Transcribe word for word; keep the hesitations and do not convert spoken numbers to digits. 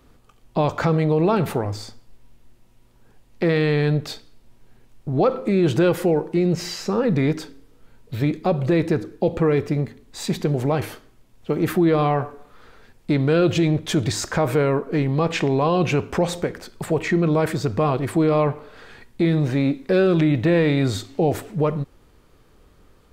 are coming online for us. And what is therefore inside it? The updated operating system of life. So if we are emerging to discover a much larger prospect of what human life is about, if we are in the early days of what